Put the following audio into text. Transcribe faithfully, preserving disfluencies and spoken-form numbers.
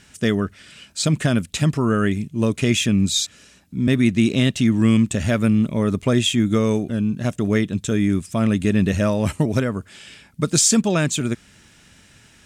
They were some kind of temporary locations, maybe the anteroom to heaven or the place you go and have to wait until you finally get into hell or whatever. But the simple answer to the